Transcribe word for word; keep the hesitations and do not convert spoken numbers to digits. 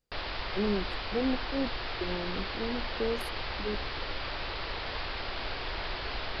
Evet ve mutluyduk yani. Ve mutlu